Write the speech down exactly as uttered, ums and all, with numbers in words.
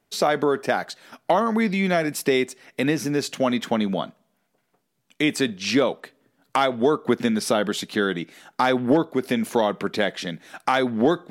cyber attacks. Aren't we the United States? And isn't this twenty twenty-one? It's a joke. I work within the cybersecurity. I work within fraud protection. I work